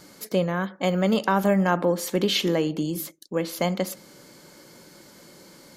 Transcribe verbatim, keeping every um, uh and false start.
Stina and many other noble Swedish ladies were sent as